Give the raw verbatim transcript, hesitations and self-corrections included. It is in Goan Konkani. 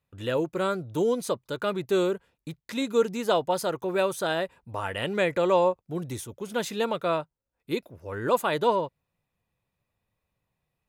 मदल्या उपरांत दोन सप्तकांभीतर इतली गर्दी जावपासारको वेवसाय भाड्यान मेळटलो म्हूण दिसूंकुच नाशिल्लें म्हाका. एक व्हडलो फायदो हो.